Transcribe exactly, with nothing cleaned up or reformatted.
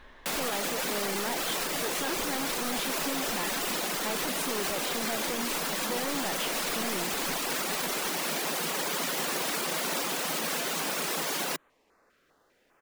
I liked it very much, but sometimes when she came back, I could see that she had been very much changed.